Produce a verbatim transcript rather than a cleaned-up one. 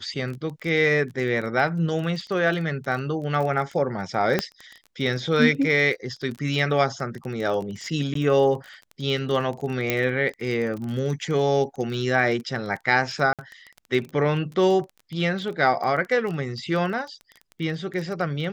siento que de verdad no me estoy alimentando de una buena forma, ¿sabes? Pienso de Ujú. que estoy pidiendo bastante comida a domicilio, tiendo a no comer eh, mucho comida hecha en la casa. De pronto pienso que a- ahora que lo mencionas, pienso que esa también